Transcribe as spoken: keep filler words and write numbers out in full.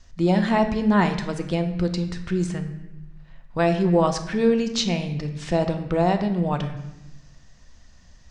The unhappy knight was again put into prison, where he was cruelly chained and fed on bread and water.